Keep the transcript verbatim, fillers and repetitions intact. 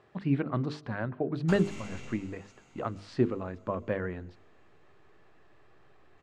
not even understand what was meant by a free list, the uncivilized barbarians.